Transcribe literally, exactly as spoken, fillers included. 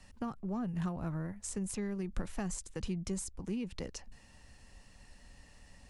Not one, however, sincerely professed that he disbelieved it.